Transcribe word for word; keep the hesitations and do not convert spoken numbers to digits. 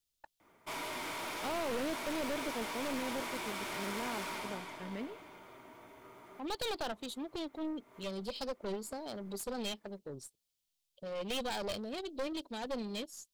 اه وهي التانية برضه غلطانة ان هي برضه كانت بتعمل لها على كده، فاهماني؟ عامة ما تعرفيش، ممكن يكون يعني دي حاجة كويسة، انا ببص لها ان هي حاجة كويسة. آه ليه بقى؟ لان هي بتبين لك معادن الناس